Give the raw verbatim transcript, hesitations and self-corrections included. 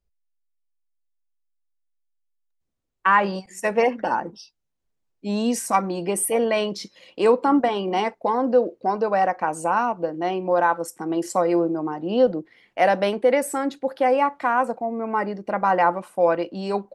Ah, isso é verdade. Isso, amiga, excelente. Eu também, né? Quando eu, quando eu era casada, né, e morava também só eu e meu marido, era bem interessante porque aí a casa, como meu marido trabalhava fora e eu